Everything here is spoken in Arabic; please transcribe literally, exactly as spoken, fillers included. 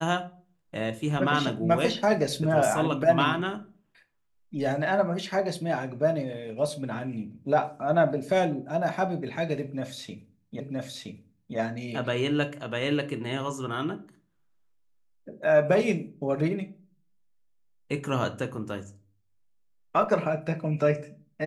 آه، فيها ما فيش معنى ما فيش جواك، حاجة اسمها بتوصل لك عجباني. معنى. يعني انا ما فيش حاجة اسمها عجباني غصب عني، لا انا بالفعل انا حابب الحاجة دي بنفسي، يعني بنفسي يعني. ابين لك ابين لك ان هي غصب عنك. باين، وريني. اكره اتاك اون تايتن. اكره اتاك اون تايتن.